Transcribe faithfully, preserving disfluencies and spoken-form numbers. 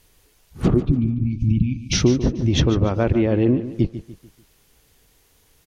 Fruitu disolbagarriaren iturri.